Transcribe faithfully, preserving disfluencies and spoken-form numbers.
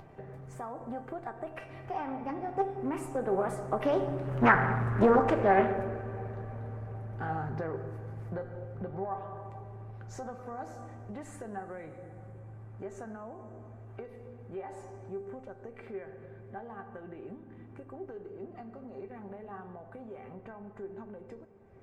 So you put a tick, các em gắn dấu tích next to the words, okay? Now you look at the uh, the the the board. So the first dictionary, yes or no? If yes, you put a tick here. Đó là từ điển. Cái cuốn từ điển em có nghĩ rằng đây là một cái dạng trong truyền thông đại chúng.